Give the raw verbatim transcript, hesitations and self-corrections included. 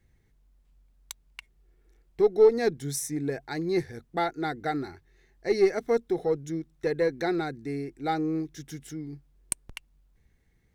Togo nye du si le anyiehe kpa na Ghana eye eƒe toxɔdu te ɖe Ghana de la ŋu tututu.